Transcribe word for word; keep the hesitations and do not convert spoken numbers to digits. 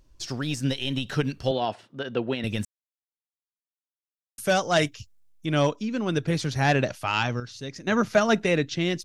reason that Indy couldn't pull off the, the win against. Felt like, you know, even when the Pacers had it at five or six, it never felt like they had a chance.